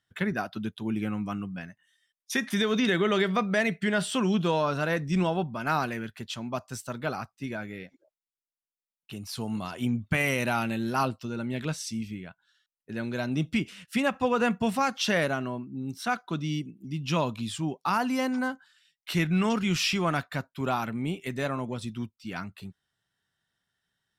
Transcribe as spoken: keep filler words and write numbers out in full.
Per carità, ti ho detto quelli che non vanno bene. Se ti devo dire quello che va bene più in assoluto, sarei di nuovo banale, perché c'è un Battlestar Galactica che, che insomma impera nell'alto della mia classifica ed è un grande I P. Fino a poco tempo fa c'erano un sacco di, di giochi su Alien che non riuscivano a catturarmi ed erano quasi tutti anche in